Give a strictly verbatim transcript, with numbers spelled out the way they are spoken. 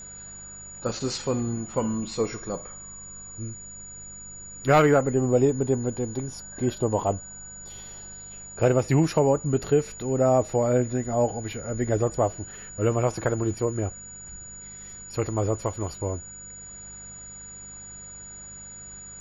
Das ist von vom Social Club. Hm. Ja, wie gesagt, mit dem Überleben, mit dem, mit dem Dings gehe ich noch mal ran. Gerade was die Hubschrauber unten betrifft oder vor allen Dingen auch, ob ich wegen Ersatzwaffen, weil irgendwann hast du keine Munition mehr. Ich sollte mal Ersatzwaffen noch spawnen.